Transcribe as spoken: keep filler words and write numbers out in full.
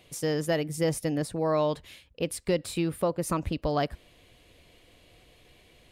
that exist in this world, it's good to focus on people like